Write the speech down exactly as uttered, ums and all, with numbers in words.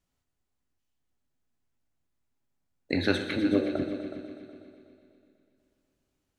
Denkst du, das bringt was an?